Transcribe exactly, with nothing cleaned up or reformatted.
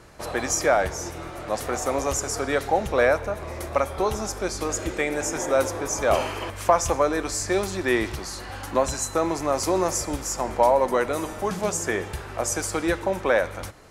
Periciais. Nós prestamos assessoria completa para todas as pessoas que têm necessidade especial. Faça valer os seus direitos. Nós estamos na Zona Sul de São Paulo aguardando por você. Assessoria completa.